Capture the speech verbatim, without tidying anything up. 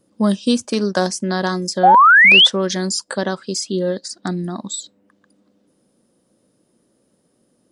When he still does not answer, the Trojans cut off his ears and nose.